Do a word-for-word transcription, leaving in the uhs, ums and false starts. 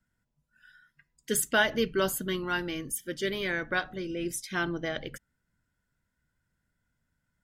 Despite their blossoming romance, Virginia abruptly leaves town without explaining.